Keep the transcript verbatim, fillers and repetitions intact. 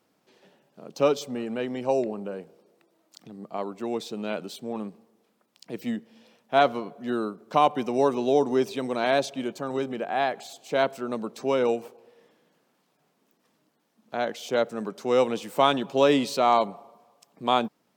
uh, touched me and made me whole one day. And I rejoice in that this morning. If you have a, your copy of the Word of the Lord with you, I'm going to ask you to turn with me to Acts chapter number twelve. Acts chapter number twelve. And as you find your place, I mind